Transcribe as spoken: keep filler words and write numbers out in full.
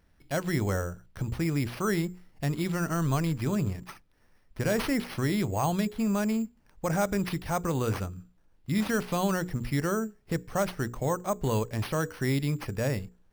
everywhere, completely free, and even earn money doing it. Did I say free while making money? What happened to capitalism? Use your phone or computer, hit press record, upload, and start creating today.